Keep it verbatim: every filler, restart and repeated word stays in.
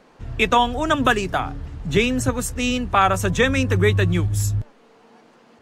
Ito ang unang balita. James Agustin para sa G M A Integrated News.